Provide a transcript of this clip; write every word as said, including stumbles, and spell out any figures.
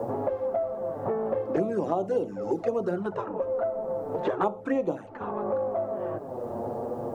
දිව්‍යවාද ලෝකෙම දන්න තරුවක්. ජනප්‍රිය ගායිකාවක්.